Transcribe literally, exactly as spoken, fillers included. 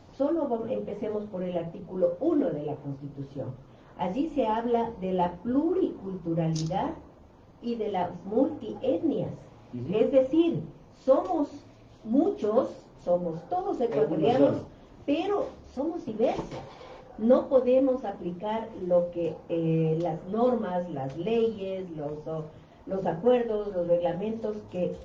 Solo empecemos por el artículo uno de la Constitución. Allí se habla de la pluriculturalidad y de las multietnias. Uh-huh. Es decir, somos muchos, somos todos ecuatorianos, pero somos diversos. No podemos aplicar lo que eh, las normas, las leyes, los, los acuerdos, los reglamentos que